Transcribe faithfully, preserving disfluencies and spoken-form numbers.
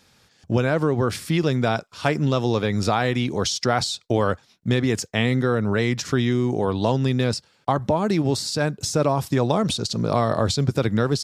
Whenever we're feeling that heightened level of anxiety or stress, or maybe it's anger and rage for you or loneliness, our body will set, set off the alarm system. Our, our sympathetic nervous